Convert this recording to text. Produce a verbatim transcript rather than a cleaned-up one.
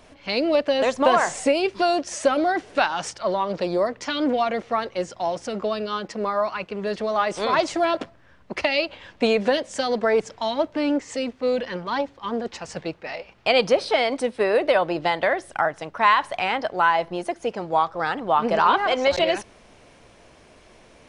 Hang with us. There's more. The Seafood Summer Fest along the Yorktown waterfront is also going on tomorrow. I can visualize mm. fried shrimp. Okay, the event celebrates all things seafood and life on the Chesapeake Bay. In addition to food, there will be vendors, arts and crafts, and live music, so you can walk around and walk mm-hmm. it off. Yeah, Admission is